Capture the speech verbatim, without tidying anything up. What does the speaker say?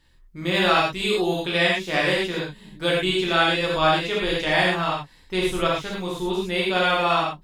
में राती ओकलैंड शैह्‌रै च गड्डी चलाने दे बारे च बेचैन हा ते सुरक्खत मसूस नेईं करा दा हा।